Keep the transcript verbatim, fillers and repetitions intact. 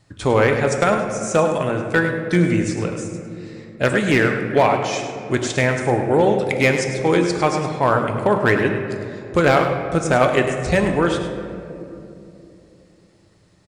Toy has found itself on a very dubious list. Every year, WATCH, which stands for World Against Toys Causing Harm Incorporated, put out, puts out its ten worst